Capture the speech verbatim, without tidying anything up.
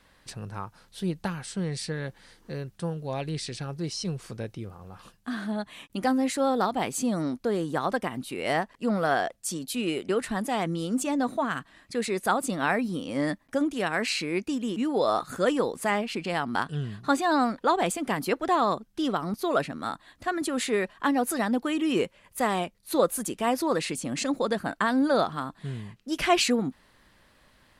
成它，所以大顺是呃中国历史上最幸福的帝王了。啊，你刚才说老百姓对尧的感觉，用了几句流传在民间的话，就是早井而饮，耕地而食，地利与我何有哉，是这样吧？嗯，好像老百姓感觉不到帝王做了什么，他们就是按照自然的规律在做自己该做的事情，生活得很安乐哈。嗯，一开始我们